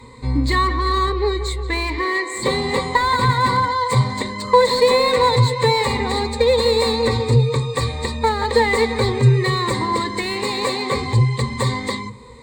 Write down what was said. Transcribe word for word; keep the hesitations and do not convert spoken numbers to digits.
जहाँ मुझ पे हंसता खुशी मुझ पे रोती, अगर तुम